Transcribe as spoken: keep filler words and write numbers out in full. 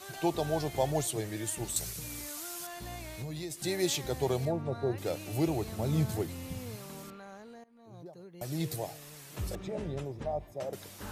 Кто-то может помочь своими ресурсами. Но есть те вещи, которые можно только вырвать молитвой. Молитва. Зачем мне нужна церковь?